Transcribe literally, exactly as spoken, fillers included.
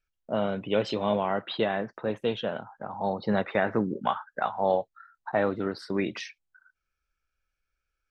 嗯，比较喜欢玩 P S、PlayStation，然后现在 P S 五嘛，然后还有就是 Switch。